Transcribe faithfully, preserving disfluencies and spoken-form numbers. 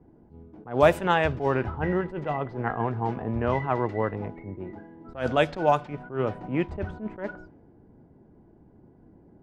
My wife and I have boarded hundreds of dogs in our own home and know how rewarding it can be. So I'd like to walk you through a few tips and tricks